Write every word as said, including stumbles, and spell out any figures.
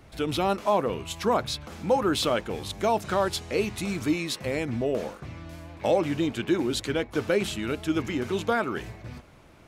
Systems on autos, trucks, motorcycles, golf carts, A T Vs, and more. All you need to do is connect the base unit to the vehicle's battery.